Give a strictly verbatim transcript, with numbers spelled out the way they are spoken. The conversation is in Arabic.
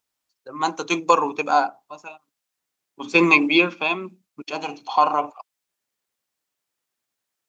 لما انت تكبر وتبقى مثلا وسن كبير، فاهم، مش قادر تتحرك.